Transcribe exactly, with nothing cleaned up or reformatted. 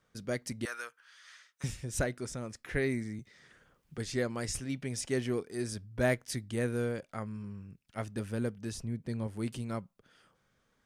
back together. Cycle sounds crazy, but yeah, my sleeping schedule is back together. Um, I've developed this new thing of waking up